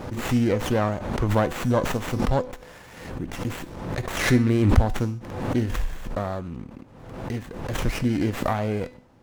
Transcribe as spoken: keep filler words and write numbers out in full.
C as well provides lots of support, which is extremely important if um if especially if I